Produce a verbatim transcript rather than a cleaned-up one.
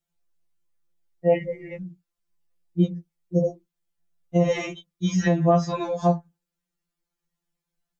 で、い、で、以前はその、は、